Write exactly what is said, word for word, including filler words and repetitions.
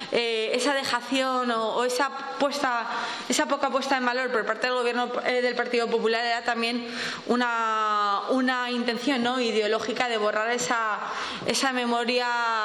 eh, esa dejación o, o esa puesta, esa poca puesta en valor por parte del Gobierno eh, del Partido Popular era también una, una intención, ¿no?, ideológica de borrar esa, esa memoria